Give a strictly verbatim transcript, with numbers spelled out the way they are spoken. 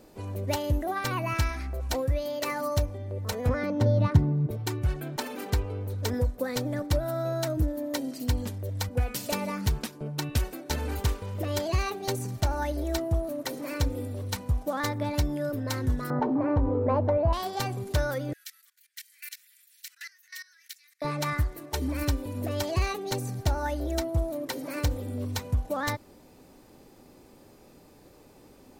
bendwala obeerawo onwanira omukwano gw'omungi gwa ddala. My love is for you, mami, kwagala nnyo mama. My prayer is for you, kwagala mami. My love is for you, mami, kwagala.